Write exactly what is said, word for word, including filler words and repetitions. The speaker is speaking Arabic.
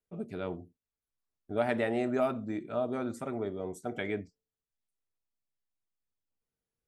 كده. الواحد يعني ايه بيقعد اه بيقعد يتفرج بيبقى مستمتع جدا.